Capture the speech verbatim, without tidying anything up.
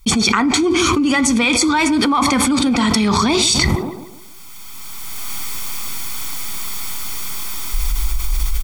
sich nicht antun, um die ganze Welt zu reisen und immer auf der Flucht, und da hat er ja auch recht.